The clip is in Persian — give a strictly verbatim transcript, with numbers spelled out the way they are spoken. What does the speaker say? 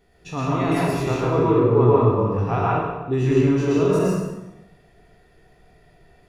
چانه‌ای از پیشرفت با یوروها به ما می‌دهد، لژیونر شدن